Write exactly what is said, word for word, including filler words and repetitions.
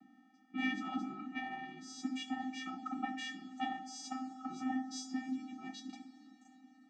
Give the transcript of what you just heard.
Leonardo, a substantial collection at San Jose State University.